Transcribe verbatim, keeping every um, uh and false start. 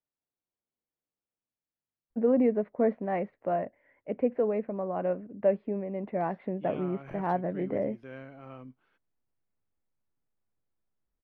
Ability is of course nice, but it takes away from a lot of the human interactions that Yeah, we I used to have to have every agree with you day. there. Um,